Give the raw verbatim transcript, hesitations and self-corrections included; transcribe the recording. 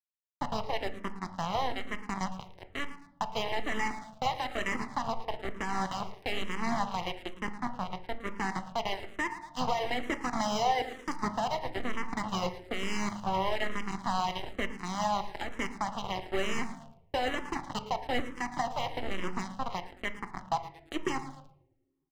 Igualmente, por medio de sus computadores, entonces les permite escribir, organizar, internet, hacer páginas web, todo lo que implica pues esta clase de tecnología informática. Y